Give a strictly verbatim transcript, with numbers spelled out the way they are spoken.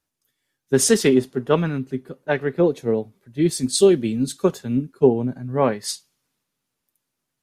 The city is predominantly agricultural, producing soybeans, cotton, corn, and rice.